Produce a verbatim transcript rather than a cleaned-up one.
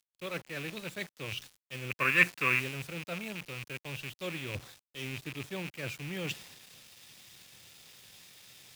Ahora que a los efectos en el proyecto y el enfrentamiento entre consistorio e institución que asumió